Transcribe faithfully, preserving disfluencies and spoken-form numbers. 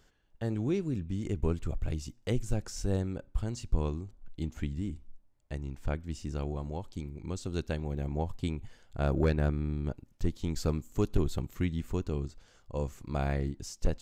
And we will be able to apply the exact same principle in three D. And in fact, this is how I'm working. Most of the time when I'm working, uh, when I'm taking some photos, some three D photos of my stat